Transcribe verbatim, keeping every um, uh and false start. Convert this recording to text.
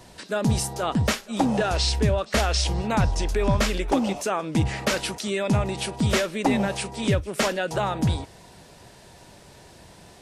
na Mister Idash, pewa cash mnati, pewa mbili kwa kitambi. Nachukia wanaonichukia vile nachukia kufanya dhambi.